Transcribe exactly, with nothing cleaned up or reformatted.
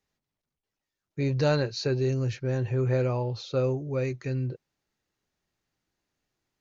"We've done it," said the Englishman, who had also wakened.